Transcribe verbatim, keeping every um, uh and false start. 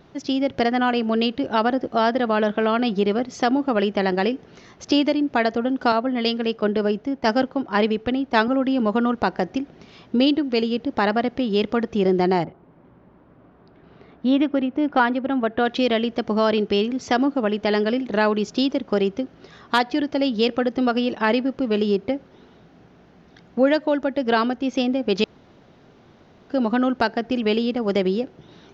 ஸ்ரீதர் பிறந்தநாளை முன்னிட்டு அவரது ஆதரவாளர்களான இருவர் சமூக வலைதளங்களில் ஸ்ரீதரின் படத்துடன் காவல் நிலையங்களை கொண்டு வைத்து தகர்க்கும் அறிவிப்பினை தங்களுடைய முகநூல் பக்கத்தில் மீண்டும் வெளியிட்டு பரபரப்பை ஏற்படுத்தியிருந்தனர். இது குறித்து காஞ்சிபுரம் வட்டாட்சியர் அளித்த புகாரின் பேரில் சமூக வலைதளங்களில் ரவுடி ஸ்ரீதர் குறித்து அச்சுறுத்தலை ஏற்படுத்தும் வகையில் அறிவிப்பு வெளியிட்டு உழக்கோல்பட்டு கிராமத்தை சேர்ந்த விஜய் முகநூல் பக்கத்தில் வெளியிட உதவிய